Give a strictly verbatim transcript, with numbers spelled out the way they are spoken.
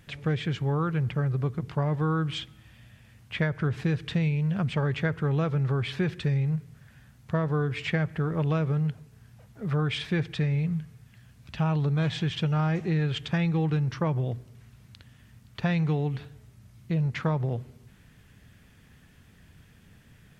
His precious word and turn to the book of Proverbs, chapter fifteen. I'm sorry, chapter eleven, verse fifteen. Proverbs chapter eleven, verse fifteen. The title of the message tonight is Tangled in Trouble. Tangled in Trouble.